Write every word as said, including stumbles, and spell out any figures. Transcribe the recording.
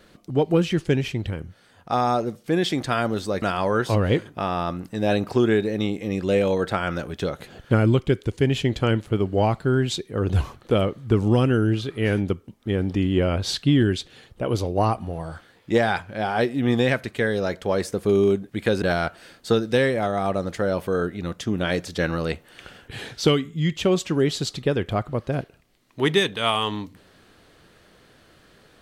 What was your finishing time? Uh, the finishing time was like hours. All right. Um, and that included any any layover time that we took. Now, I looked at the finishing time for the walkers or the the, the runners and the and the uh, skiers. That was a lot more. Yeah. I, I mean, they have to carry like twice the food because uh, so they are out on the trail for, you know, two nights generally. So you chose to race this together. Talk about that. We did. Um